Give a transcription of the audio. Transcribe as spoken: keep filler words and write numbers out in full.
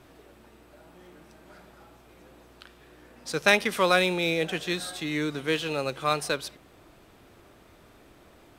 So thank you for letting me introduce to you the vision and the concepts